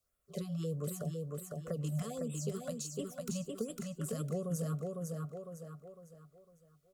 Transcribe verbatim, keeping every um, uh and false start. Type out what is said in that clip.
троллейбуса, троллейбуса пробегающих почти впритык к забору, забору, забору, забору, забору.